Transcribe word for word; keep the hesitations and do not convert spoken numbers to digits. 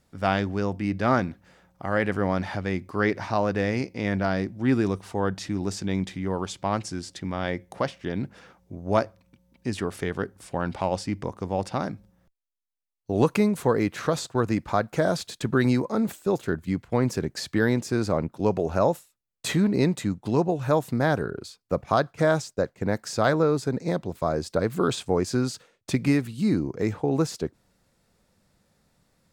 thy will be done. All right, everyone, have a great holiday, and I really look forward to listening to your responses to my question, what is your favorite foreign policy book of all time? Looking for a trustworthy podcast to bring you unfiltered viewpoints and experiences on global health? Tune into Global Health Matters, the podcast that connects silos and amplifies diverse voices to give you a holistic